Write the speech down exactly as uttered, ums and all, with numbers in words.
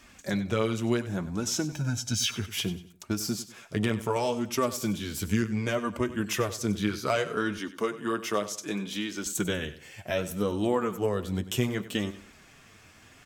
and those with him. Listen to this description. This is, again, for all who trust in Jesus. If you've never put your trust in Jesus, I urge you, put your trust in Jesus today as the Lord of Lords and the King of Kings.